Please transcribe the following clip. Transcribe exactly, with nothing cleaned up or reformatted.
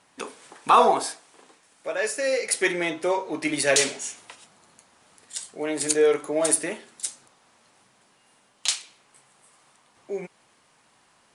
¡Vamos! Para este experimento utilizaremos un encendedor como este, un